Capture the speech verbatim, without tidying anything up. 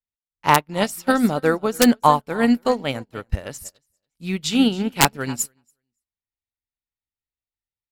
Agnes, her mother, was an author and philanthropist. Eugene, Catherine's